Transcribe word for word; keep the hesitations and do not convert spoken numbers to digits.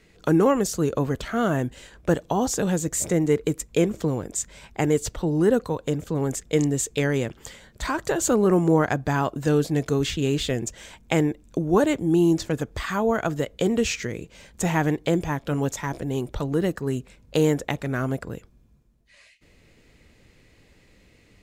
enormously over time, but also has extended its influence and its political influence in this area. Talk to us a little more about those negotiations and what it means for the power of the industry to have an impact on what's happening politically and economically.